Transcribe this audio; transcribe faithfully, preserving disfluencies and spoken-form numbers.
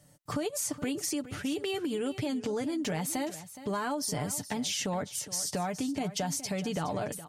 Quince brings you premium European linen dresses, blouses, and shorts starting at just thirty dollars.